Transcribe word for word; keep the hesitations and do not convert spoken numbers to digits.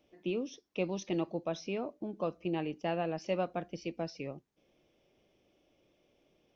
actius que busquen ocupació un cop finalitzada la seva participació.